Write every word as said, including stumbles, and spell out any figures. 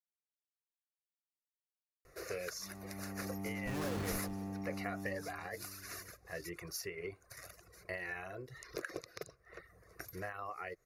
This is the cafe bag, as you can see, and now I